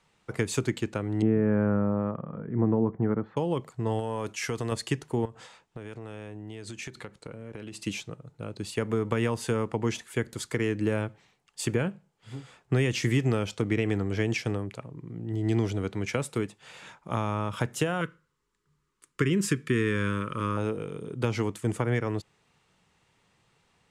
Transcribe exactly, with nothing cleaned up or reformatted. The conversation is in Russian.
Так, я все-таки там не иммунолог, не вирусолог, но что-то навскидку, наверное, не звучит как-то реалистично. Да? То есть я бы боялся побочных эффектов скорее для себя, угу. но и очевидно, что беременным женщинам там, не, не нужно в этом участвовать. А, хотя, в принципе, а, даже вот в информированном